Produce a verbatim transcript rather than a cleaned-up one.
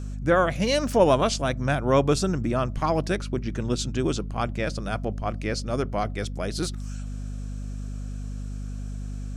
There are a handful of us, like Matt Robeson and Beyond Politics, which you can listen to as a podcast on Apple Podcasts and other podcast places.